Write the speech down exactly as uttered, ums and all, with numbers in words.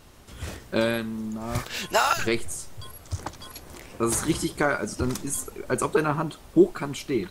Äh, nach Na. rechts. Das ist richtig geil. Also dann ist, als ob deine Hand hochkant steht.